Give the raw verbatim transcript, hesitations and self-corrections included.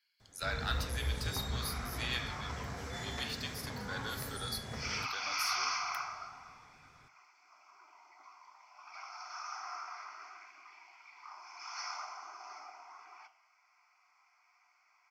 Seit Antisemitismus sehen in den Juden die wichtigste Quelle für das Unglück der Nation.